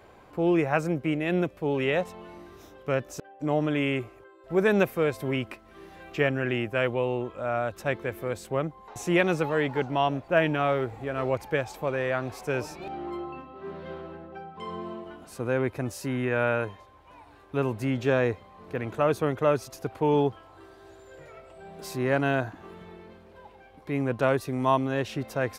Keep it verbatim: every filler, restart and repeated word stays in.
pool. He hasn't been in the pool yet, but normally within the first week, generally they will uh, take their first swim. Sienna's a very good mom. They know, you know, what's best for their youngsters. So there we can see uh, little D J getting closer and closer to the pool. Sienna, being the doting mom there, she takes